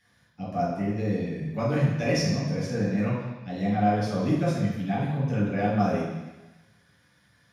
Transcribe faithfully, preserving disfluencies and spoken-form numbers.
A partir de, ¿cuándo es? El trece, ¿no? trece de enero, allá en Arabia Saudita, semifinales contra el Real Madrid.